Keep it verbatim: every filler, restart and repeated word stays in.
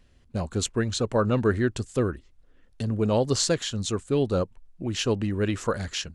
Malchus brings up our number here to thirty, and when all the sections are filled up, we shall be ready for action.